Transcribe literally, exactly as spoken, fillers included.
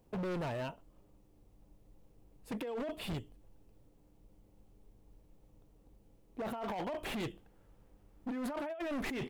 เบอร์ไหนอะสเกลก็ผิดราคาของก็ผิดดิวซัพพลายก็ยังผิด